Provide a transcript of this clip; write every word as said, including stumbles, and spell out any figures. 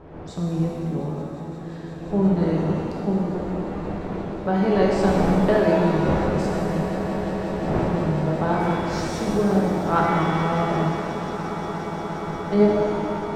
som Mia gjorde. Hun, øh, hun var heller ikke sådan, hun bad ikke noget. Altså, hun var bare super rar. Og jeg